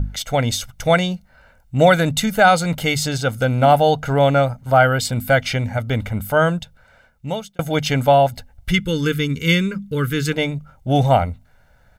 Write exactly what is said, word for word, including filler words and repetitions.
twenty twenty, more than two thousand cases of the novel coronavirus infection have been confirmed, most of which involved people living in or visiting Wuhan.